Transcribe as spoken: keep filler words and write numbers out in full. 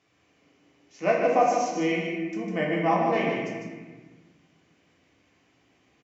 Select the fastest way to Marymount Lane.